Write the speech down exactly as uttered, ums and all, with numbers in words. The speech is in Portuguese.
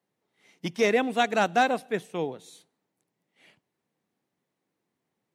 e queremos agradar as pessoas.